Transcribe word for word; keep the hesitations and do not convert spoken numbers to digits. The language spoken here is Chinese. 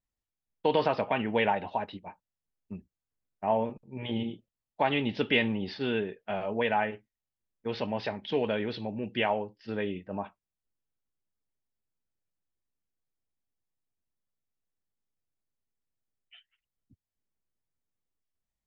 多多少少关于未来的话题吧，嗯，然后你关于你这边你是呃未来有什么想做的，有什么目标之类的吗？